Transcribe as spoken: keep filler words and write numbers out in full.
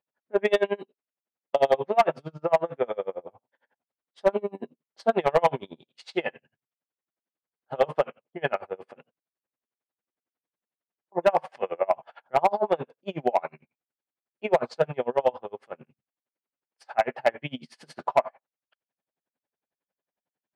这边呃，我不知道你知不知道那个称称牛肉米线河粉，越南河粉，他们叫粉哦。然后他们一碗一碗称牛肉河粉才台币四十块，